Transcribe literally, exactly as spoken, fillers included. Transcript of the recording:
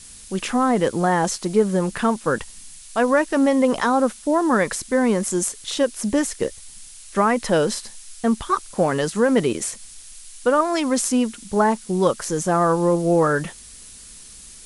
We tried at last to give them comfort by recommending out of former experiences ship's biscuit, dry toast, and popcorn as remedies, but only received black looks as our reward.